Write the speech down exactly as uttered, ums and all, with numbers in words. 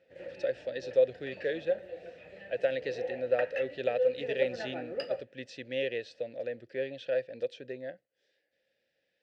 Twijfel van, is het wel de goede keuze? Uiteindelijk is het inderdaad ook, je laat aan iedereen zien dat de politie meer is dan alleen bekeuringen schrijven en dat soort dingen.